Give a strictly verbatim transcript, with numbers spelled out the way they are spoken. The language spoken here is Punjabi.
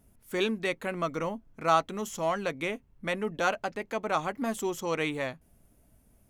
ਫ਼ਿਲਮ ਦੇਖਣ ਮਗਰੋਂ ਰਾਤ ਨੂੰ ਸੌਣ ਲੱਗੇ ਮੈਨੂੰ ਡਰ ਅਤੇ ਘਬਰਾਹਟ ਮਹਿਸੂਸ ਹੋ ਰਹੀ ਹੈ।